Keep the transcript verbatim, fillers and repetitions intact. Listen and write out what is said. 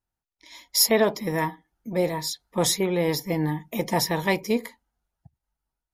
Zer ote da, beraz, posible ez dena, eta zergatik?